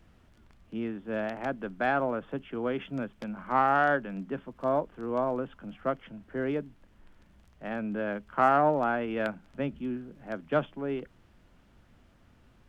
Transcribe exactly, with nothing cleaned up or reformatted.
He has uh, had to battle a situation that's been hard and difficult through all this construction period. And uh, Carl, I uh, think you have justly